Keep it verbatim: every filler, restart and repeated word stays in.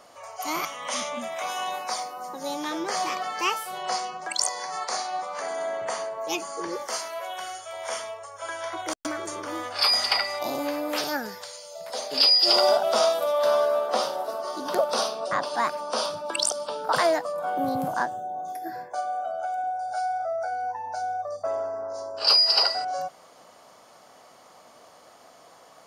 Kak, H P mama ke atas. Lihat dulu. H P mama. Oh, itu itu apa? Kok ada minum aku?